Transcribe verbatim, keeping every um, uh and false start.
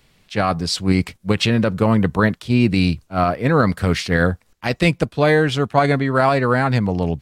job this week, which ended up going to Brent Key, the uh, interim coach there. I think the players are probably going to be rallied around him a little